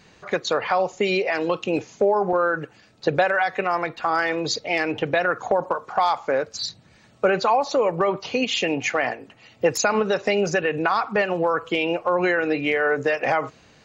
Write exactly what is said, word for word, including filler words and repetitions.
Markets are healthy and looking forward to better economic times and to better corporate profits. But it's also a rotation trend. It's some of the things that had not been working earlier in the year that have